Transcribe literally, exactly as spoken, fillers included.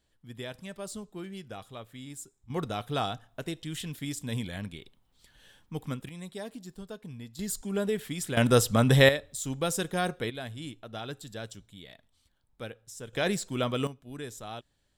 ਵਿਦਿਆਰਥੀਆਂ ਪਾਸੋਂ ਕੋਈ ਵੀ ਦਾਖਲਾ ਫੀਸ, ਮੁੜ ਦਾਖਲਾ ਅਤੇ ਟਿਊਸ਼ਨ ਫੀਸ ਨਹੀਂ ਲੈਣਗੇ। ਮੁੱਖ ਮੰਤਰੀ ਨੇ ਕਿਹਾ ਕਿ ਜਿੱਥੋਂ ਤੱਕ ਨਿੱਜੀ ਸਕੂਲਾਂ ਦੇ ਫੀਸ ਲੈਣ ਦਾ ਸੰਬੰਧ ਹੈ, ਸੂਬਾ ਸਰਕਾਰ ਪਹਿਲਾਂ ਹੀ ਅਦਾਲਤ 'ਚ ਜਾ ਚੁੱਕੀ ਹੈ, ਪਰ ਸਰਕਾਰੀ ਸਕੂਲਾਂ ਵੱਲੋਂ ਪੂਰੇ ਸਾਲ